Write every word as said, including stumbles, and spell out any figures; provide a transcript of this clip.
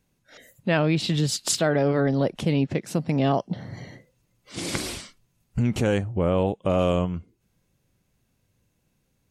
No, you should just start over and let Kenny pick something out. Okay, well, um...